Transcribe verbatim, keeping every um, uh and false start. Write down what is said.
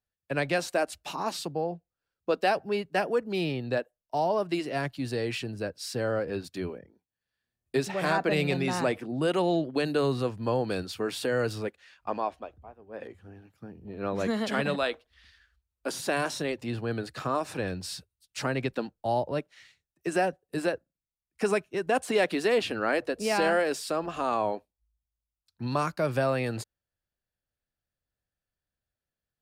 And I guess that's possible, but that we, that would mean that all of these accusations that Sarah is doing is what happening in, in these that? like little windows of moments where Sarah's like, I'm off mic, by the way, you know, like trying to like assassinate these women's confidence, trying to get them all like, is that, is that, because like it, that's the accusation, right? That yeah. Sarah is somehow Machiavellian